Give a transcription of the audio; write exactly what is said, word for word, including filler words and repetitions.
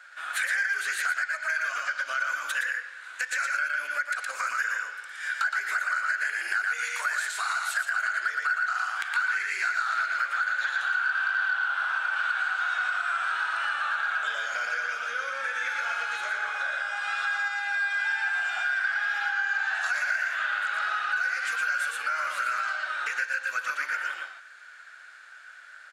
फिर उसी सादा कपड़े लो दोबारा उठे ते चादर ने ऊपर ठपकाते हो। अली फरमाते हैं नबी को इस बात से फर्क नहीं पड़ता, अली की अदालत में फर्क है। मेरी अदालत में फर्क होता है। भाई जुमला सुना और जरा इधर तवज्जो भी करना।